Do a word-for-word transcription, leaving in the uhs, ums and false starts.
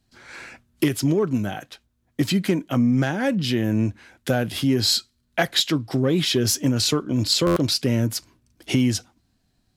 It's more than that. If you can imagine that he is extra gracious in a certain circumstance, he's